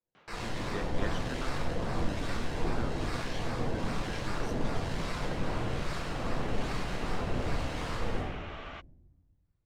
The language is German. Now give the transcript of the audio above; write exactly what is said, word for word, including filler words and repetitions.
Könnte der Hersteller den Endfehler schneller unterstützen?